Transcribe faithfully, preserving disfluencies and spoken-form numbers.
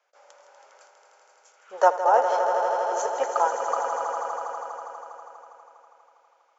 Добавь запеканка.